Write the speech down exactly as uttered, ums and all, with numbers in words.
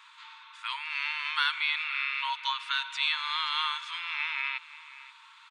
ثم من نطفة ثم